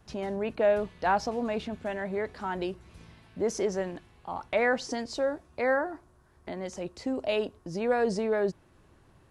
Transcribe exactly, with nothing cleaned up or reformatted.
ten Ricoh dye sublimation printer here at Conde. This is an uh, air sensor error, and it's a two eight zero zero.